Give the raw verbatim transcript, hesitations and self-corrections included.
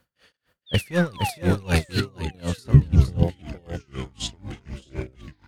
I feel, I feel like, like, you know, some people,